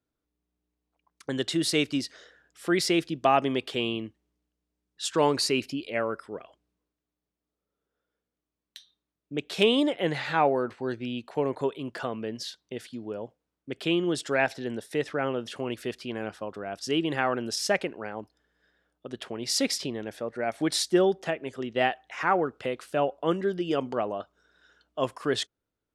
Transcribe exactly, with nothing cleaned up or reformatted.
And the two safeties, free safety Bobby McCain, strong safety Eric Rowe. McCain and Howard were the quote-unquote incumbents, if you will. McCain was drafted in the fifth round of the twenty fifteen N F L Draft. Xavier Howard in the second round of the twenty sixteen N F L Draft, which still technically that Howard pick fell under the umbrella of Chris.